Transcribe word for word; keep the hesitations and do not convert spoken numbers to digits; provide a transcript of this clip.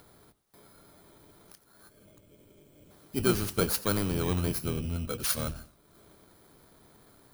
He does this by explaining the elimination of the moon by the sun.